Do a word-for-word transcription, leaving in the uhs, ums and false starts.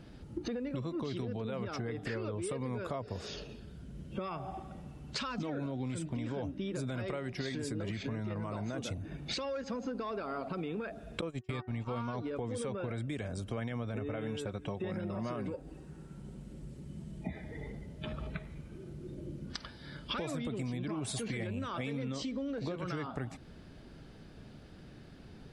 Духи, които обладава човек, трябва да е особено капав. Много, много ниско ниво, за да не прави човек да се държи по ненормален начин. Този, чието ниво е малко по-високо, разбира, затова няма да направи нещата толкова ненормални. После пък има и друго състояние, а именно, когато човек практикува